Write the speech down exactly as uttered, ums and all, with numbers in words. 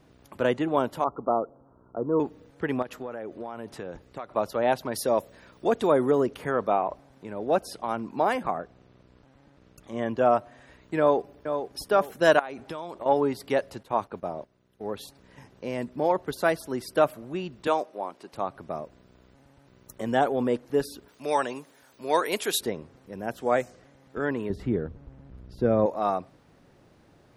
But I did want to talk about, I knew pretty much what I wanted to talk about, so I asked myself, what do I really care about? You know, what's on my heart? And, uh, you know, you know, stuff that I don't always get to talk about, or, and more precisely, stuff we don't want to talk about. And that will make this morning more interesting, and that's why Ernie is here. So, uh,